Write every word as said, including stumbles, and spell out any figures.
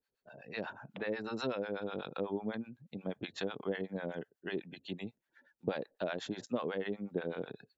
Uh, yeah, there is also a, a woman in my picture wearing a red bikini, but uh, she's not wearing the